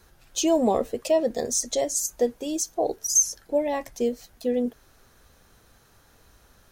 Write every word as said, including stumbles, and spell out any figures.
Geomorphic evidence suggests that these faults were active during